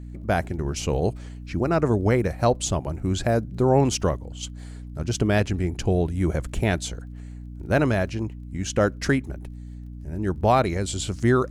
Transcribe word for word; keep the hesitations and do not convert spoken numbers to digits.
back into her soul. She went out of her way to help someone who's had their own struggles. Now just imagine being told you have cancer. And then imagine you start treatment. And then your body has a severe